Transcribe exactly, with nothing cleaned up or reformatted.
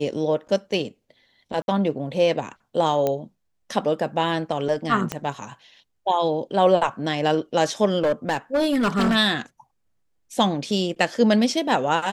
รถก็ติดแล้วตอนอยู่กรุงเทพอะเราขับรถกลับบ้านตอนเลิกงาค่ะนใช่ปะคะเราเราหลับในแล้วเราชนรถแบบเฮ้ยเหรอคะข้างหน้าสองทีแต่คือมันไม่ใช่แบบว่า